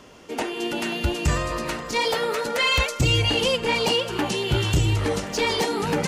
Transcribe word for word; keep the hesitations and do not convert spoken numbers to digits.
चलूं मैं तेरी गली, चलूं